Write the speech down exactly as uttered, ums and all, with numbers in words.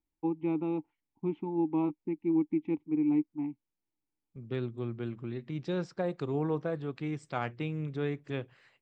बहुत ज़्यादा खुश हूँ वो बात से कि वो टीचर्स मेरे लाइफ में आए। बिल्कुल बिल्कुल, ये टीचर्स का एक रोल होता है जो कि स्टार्टिंग जो एक